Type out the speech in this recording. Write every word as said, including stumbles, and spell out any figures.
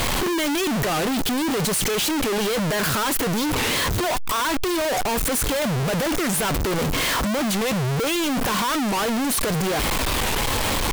میں نے گاڑی کی رجسٹریشن کے لیے درخواست دی تو آر ٹی او آفس کے بدلتے ضابطوں نے مجھے بے انتہا مایوس کر دیا۔